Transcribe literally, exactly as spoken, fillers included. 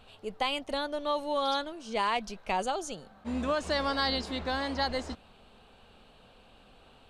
E tá entrando o novo ano já de casalzinho. Em duas semanas a gente ficando, já decidiu.